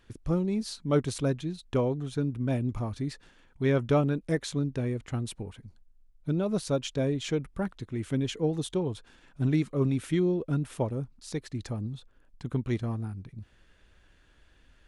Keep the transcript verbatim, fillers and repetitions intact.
With ponies, motor sledges, dogs and men parties, we have done an excellent day of transporting. Another such day should practically finish all the stores and leave only fuel and fodder, sixty tons, to complete our landing.